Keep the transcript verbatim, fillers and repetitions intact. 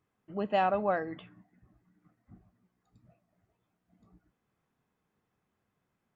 without a word.